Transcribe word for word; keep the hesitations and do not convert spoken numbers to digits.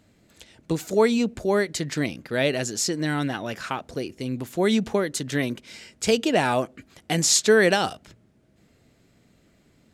Before you pour it to drink, right, as it's sitting there on that like hot plate thing, before you pour it to drink, take it out and stir it up.